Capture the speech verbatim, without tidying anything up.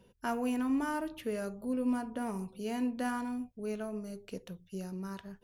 Awino marö cweyo agulu madongo pïën dhanö wïlö më keto pii amata.